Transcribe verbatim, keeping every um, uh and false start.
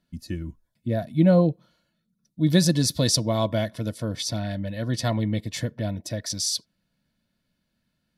too. Yeah. You know, we visited this place a while back for the first time, and every time we make a trip down to Texas,